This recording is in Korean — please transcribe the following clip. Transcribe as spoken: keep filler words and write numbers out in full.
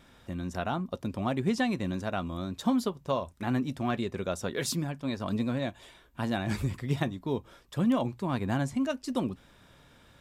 되는 사람, 어떤 동아리 회장이 되는 사람은 처음서부터 나는 이 동아리에 들어가서 열심히 활동해서 언젠가 회장 하잖아요. 근데 그게 아니고 전혀 엉뚱하게 나는 생각지도 못